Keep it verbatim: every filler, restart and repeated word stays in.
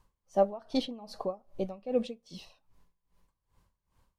Savoir qui finance quoi et dans quel objectif.